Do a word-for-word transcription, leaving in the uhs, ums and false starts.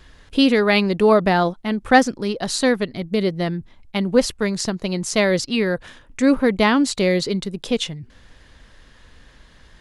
Peter rang the doorbell, and presently a servant admitted them, and whispering something in Sarah's ear, drew her downstairs into the kitchen.